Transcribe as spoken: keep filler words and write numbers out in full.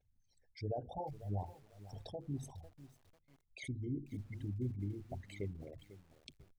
Je la prends, moi, pour trente mille francs. Crié ou plutôt beuglé par Crémière.